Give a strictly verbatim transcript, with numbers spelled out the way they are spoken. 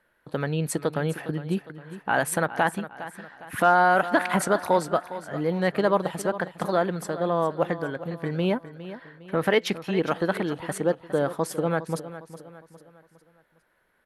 تمانين ستة وتمانين في الحدود دي على السنه بتاعتي. فرحت داخل حاسبات خاص بقى، لان كده برضه حاسبات كانت بتاخد اقل من صيدله بواحد ولا اتنين في المية، فما فرقتش كتير. رحت داخل حاسبات خاص في جامعه مصر.